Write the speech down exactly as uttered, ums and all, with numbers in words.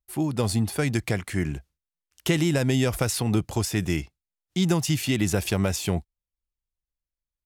faux dans une feuille de calcul. Quelle est la meilleure façon de procéder? Identifiez les affirmations